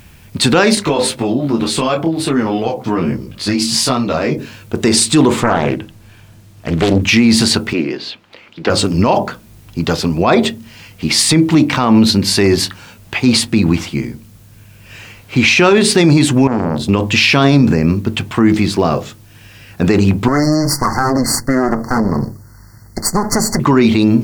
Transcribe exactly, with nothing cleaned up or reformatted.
In today's Gospel, the disciples are in a locked room. It's Easter Sunday, but they're still afraid. And then Jesus appears. He doesn't knock, he doesn't wait, he simply comes and says, "Peace be with you." He shows them his wounds, not to shame them, but to prove his love. And then he breathes the Holy Spirit upon them. It's not just a greeting,